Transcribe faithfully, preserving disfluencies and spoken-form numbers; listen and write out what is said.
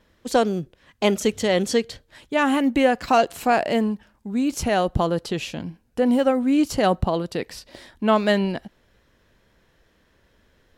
sådan ansigt til ansigt. Ja, han bliver kaldt for en retail politician. Den hedder retail politics. Når man